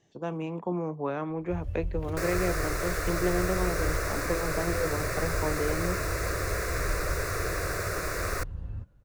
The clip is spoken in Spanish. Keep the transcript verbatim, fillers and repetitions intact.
Eso también como juega muchos aspectos. Uno cree que de pronto simplemente como que le están preguntando y que uno está respondiendo.